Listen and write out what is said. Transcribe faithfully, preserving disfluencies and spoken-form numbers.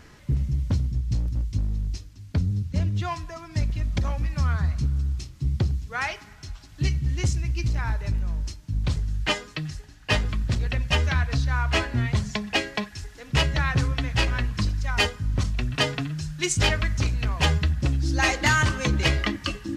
Them jump that we make it tell me no I. Right? Li listen to the guitar them now. You them guitar the sharp and nice. Them guitar that we make man chit-chat. Listen to everything now. Slide down with it.